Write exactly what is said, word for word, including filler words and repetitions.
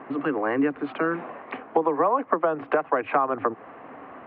Hasn't played a land yet this turn? Well, the Relic prevents Deathrite Shaman from